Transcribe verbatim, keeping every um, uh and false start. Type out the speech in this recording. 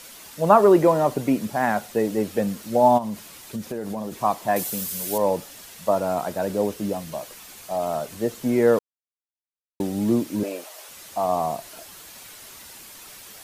well, not really going off the beaten path. They, they've been long considered one of the top tag teams in the world, but uh, I got to go with the Young Bucks. Uh, this year, absolutely uh,